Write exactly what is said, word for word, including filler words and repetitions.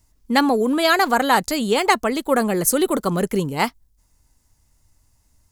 நம்ம உண்மையான வரலாற்ற ஏன்டா பள்ளிக்கூடங்கள்ல சொல்லிக் கொடுக்க மறுக்கறீங்க?